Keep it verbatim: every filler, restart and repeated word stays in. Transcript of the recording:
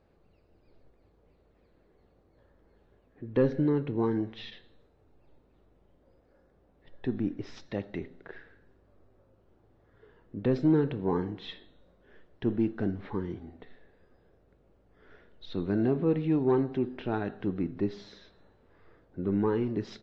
does not want to be static, does not want to be confined. So whenever you want to try to be this, the mind is